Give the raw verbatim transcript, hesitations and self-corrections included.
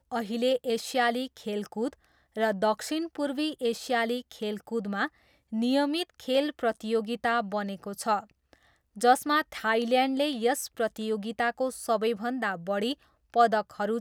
अहिले एसियाली खेलकुद र दक्षिणपूर्वी एसियाली खेलकुदमा नियमित खेल प्रतियोगिता बनेको छ, जसमा थाइल्यान्डले यस प्रतियोगिताको सबैभन्दा बढी पदकहरू